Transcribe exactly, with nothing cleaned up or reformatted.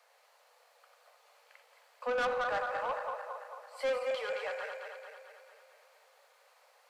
この方々もせんきゅうひゃく